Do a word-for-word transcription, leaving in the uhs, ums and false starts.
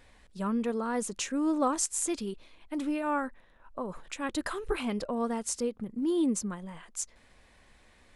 Yonder lies a true lost city, and we are... Oh, try to comprehend all that statement means, my lads.